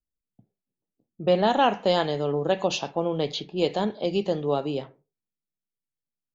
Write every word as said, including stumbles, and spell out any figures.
Belar artean edo lurreko sakonune txikietan egiten du habia.